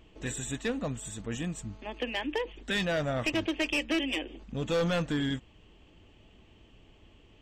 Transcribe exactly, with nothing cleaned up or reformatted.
Tai susitinkam, susipažinsim. Nu, tu mentas? Tai ne, ne. Tai, kad tu sakei durnius. Nu, tai mentai...